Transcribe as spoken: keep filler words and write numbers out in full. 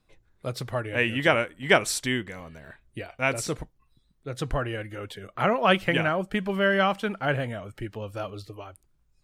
That's a party. I'd hey, go you got a you got a stew going there. Yeah, that's, that's a that's a party I'd go to. I don't like hanging yeah. out with people very often. I'd hang out with people if that was the vibe.